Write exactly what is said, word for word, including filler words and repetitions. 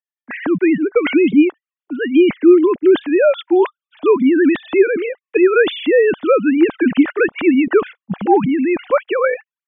Чтобы изображение задействовало связку с огненными сферами, превращая сразу нескольких противников в огненные факелы.